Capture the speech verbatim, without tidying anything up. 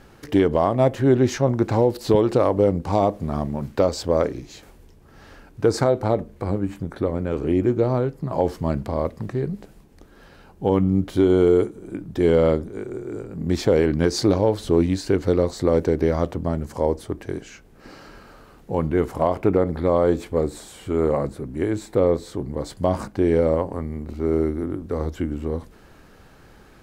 Der war natürlich schon getauft, sollte aber einen Paten haben und das war ich. Deshalb habe hab ich eine kleine Rede gehalten auf mein Patenkind. Und äh, der äh, Michael Nesselhauf, so hieß der Verlagsleiter, der hatte meine Frau zu Tisch. Und der fragte dann gleich, was, äh, also wer ist das und was macht der? Und äh, da hat sie gesagt,